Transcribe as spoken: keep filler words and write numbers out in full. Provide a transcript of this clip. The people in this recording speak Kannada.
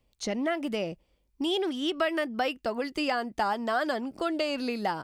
ಚೆನ್ನಾಗಿದೆ! ನೀನು ಈ ಬಣ್ಣದ್ ಬೈಕ್ ತಗೊಳ್ತೀಯ ಅಂತ ನಾನ್ ಅನ್ಕೊಂಡೇ ಇರ್ಲಿಲ್ಲ.